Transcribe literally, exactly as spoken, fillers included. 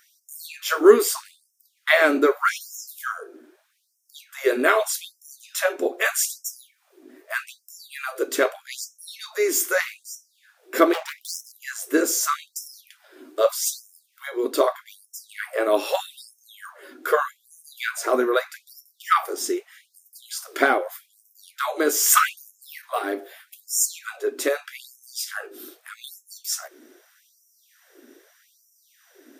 Jerusalem, and the register, the announcement of the temple instance, and the union of the temple. All of these things coming is this sight of sin. We will talk about and a whole current against how they relate to prophecy, use the power. Don't miss sight of your life from seven to ten p m Eastern.